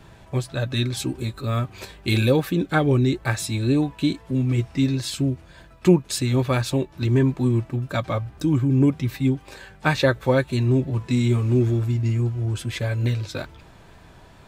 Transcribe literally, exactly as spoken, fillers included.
constater sur écran et là au fin abonné assurez que ou mettez sous toute c'est une façon les mêmes pour YouTube capable toujours notifier à chaque fois que nous portons une nouvelle vidéo pour sur channel ça.